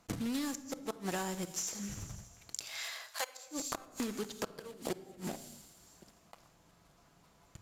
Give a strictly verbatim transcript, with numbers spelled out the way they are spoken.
мне особо нравится. Хочу как-нибудь по-другому.